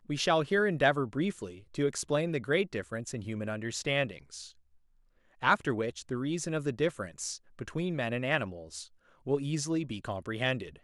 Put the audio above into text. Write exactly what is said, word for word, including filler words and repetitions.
we shall here endeavor briefly to explain the great difference in human understandings, after which the reason of the difference between men and animals will easily be comprehended.